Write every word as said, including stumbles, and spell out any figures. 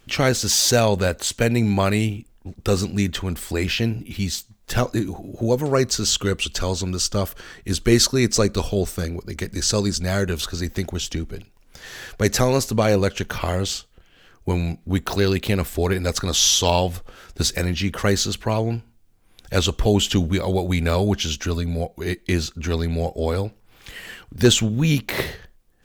tries to sell that spending money doesn't lead to inflation. He's tell whoever writes the scripts or tells them this stuff is basically, it's like the whole thing. They get they sell these narratives because they think we're stupid. By telling us to buy electric cars when we clearly can't afford it, and that's going to solve this energy crisis problem, as opposed to we, what we know, which is drilling more is drilling more oil. This week,